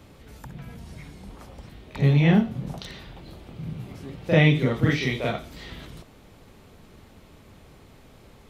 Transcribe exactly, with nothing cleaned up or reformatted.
Kenya? Thank you, I appreciate that.